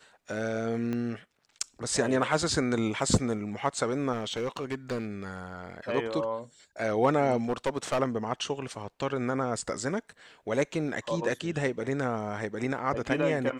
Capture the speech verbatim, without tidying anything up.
أم، بس يعني انا ايوه حاسس ان ال- حاسس ان المحادثه بينا شيقه جدا، آه، يا ايوه دكتور. اه. آه، وانا مم. مرتبط فعلا بميعاد شغل، فهضطر ان انا استاذنك. ولكن اكيد خلاص اكيد قشطة. هيبقى لنا هيبقى لنا قعده اكيد تانية. هنكمل